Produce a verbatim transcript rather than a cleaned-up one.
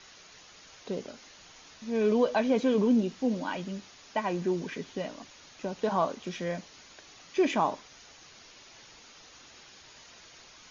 对的，就是如果而且就是如果你父母啊已经大于这五十岁了，就要最好就是至少